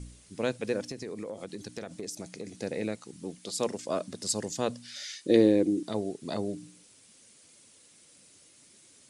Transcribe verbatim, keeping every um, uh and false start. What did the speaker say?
مباريات بعدين ارتيتا يقول له اقعد انت بتلعب باسمك انت لك وبتصرف بتصرفات او او